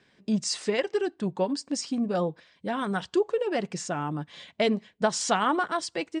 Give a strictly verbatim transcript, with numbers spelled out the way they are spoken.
iets verdere toekomst misschien wel ja, naartoe kunnen werken samen. En dat samen aspect